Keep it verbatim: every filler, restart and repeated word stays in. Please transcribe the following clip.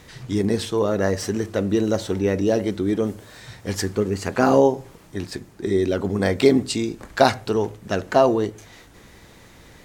Y en eso agradecerles también la solidaridad que tuvieron el sector de Chacao, el, eh, la comuna de Kemchi, Castro, Dalcahue,